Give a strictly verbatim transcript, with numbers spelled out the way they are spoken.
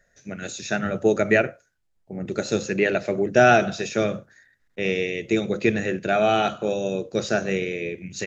bueno, eso ya no lo puedo cambiar, como en tu caso sería la facultad, no sé, yo eh, tengo cuestiones del trabajo, cosas de, no sé,